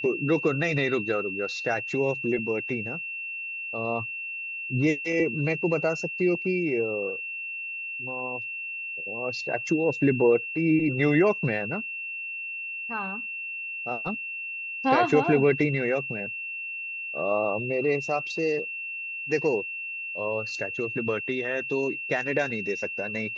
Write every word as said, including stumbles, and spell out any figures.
रुको, नहीं नहीं, रुक जाओ रुक जाओ, स्टैचू ऑफ लिबर्टी ना। अ, ये मेरे को बता सकती हो कि स्टैचू ऑफ लिबर्टी न्यूयॉर्क में है ना? हाँ हाँ, हाँ स्टैचू ऑफ हाँ। लिबर्टी न्यूयॉर्क में है। अ, मेरे हिसाब से देखो, स्टैचू ऑफ लिबर्टी है तो कनाडा नहीं दे सकता, नहीं